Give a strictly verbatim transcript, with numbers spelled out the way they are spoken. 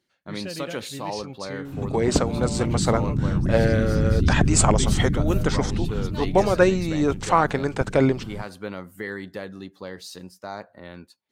I mean such a solid player for the كويسه Bulls, ونزل such a مثلا solid player for the آه season. تحديث على Big صفحته وانت Big شفته to make ربما this ده an expansion يدفعك ان trip. انت تتكلم He has been a very deadly player since that, and